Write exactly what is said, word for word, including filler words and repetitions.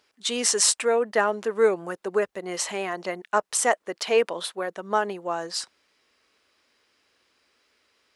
Jesus strode down the room with the whip in his hand and upset the tables where the money was.